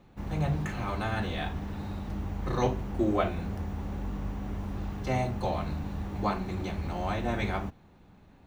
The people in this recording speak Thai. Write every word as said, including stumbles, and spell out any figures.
ถ้างั้นคราวหน้าเนี่ยรบกวนแจ้งก่อนวันหนึ่งอย่างน้อยได้ไหมครับ